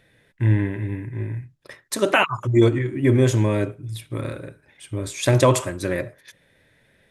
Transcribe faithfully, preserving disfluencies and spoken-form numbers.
嗯嗯嗯，这个大河有有有没有什么什么什么香蕉船之类的？